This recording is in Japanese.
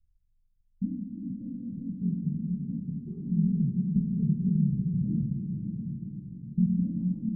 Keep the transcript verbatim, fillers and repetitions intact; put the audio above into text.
いや、本当にいい曲で、なんかコーラも抱っこできるんですけど、それが